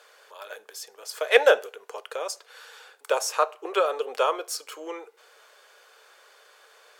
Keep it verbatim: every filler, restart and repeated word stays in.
mal ein bisschen was verändern wird im Podcast. Das hat unter anderem damit zu tun,